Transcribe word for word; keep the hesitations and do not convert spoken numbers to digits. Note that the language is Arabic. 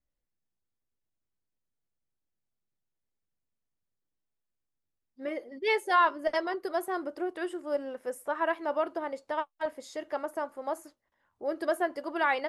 م- ليه صعب؟ زي ما انتوا مثلا بتروحوا تعيشوا في ال- في الصحراء، احنا برضو هنشتغل في الشركة مثلا في مصر، وانتوا مثلا تجيبوا العينات